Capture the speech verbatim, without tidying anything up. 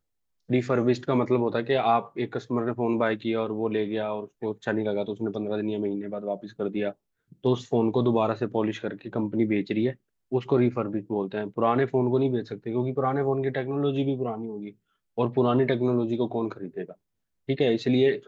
Refurbished का मतलब होता है कि आप, एक कस्टमर ने फोन बाय किया और वो ले गया और उसको अच्छा नहीं लगा तो उसने पंद्रह दिन या महीने बाद वापस कर दिया, तो उस फोन को दोबारा से पॉलिश करके कंपनी बेच रही है, उसको रिफर्बिश्ड बोलते हैं। पुराने फोन को नहीं बेच सकते क्योंकि पुराने फोन की टेक्नोलॉजी भी पुरानी होगी, और पुरानी टेक्नोलॉजी को कौन खरीदेगा। ठीक है, इसलिए